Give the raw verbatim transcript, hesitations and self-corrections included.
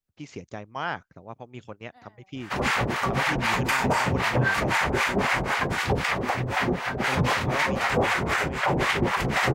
พี่เสียใจมากแต่ว่าเพราะมีคนเนี้ยทำให้พี่ทำให้พี่ดีขึ้นได้คนเดียว